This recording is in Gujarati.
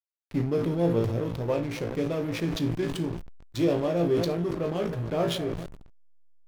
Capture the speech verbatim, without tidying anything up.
કિંમતોમાં વધારો થવાની શક્યતા વિશે ચિંતિત છું, જે અમારા વેચાણનું પ્રમાણ ઘટાડશે.